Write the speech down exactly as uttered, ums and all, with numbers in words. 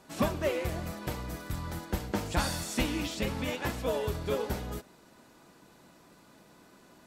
van weer. Schatzie, schenk mir ein Foto.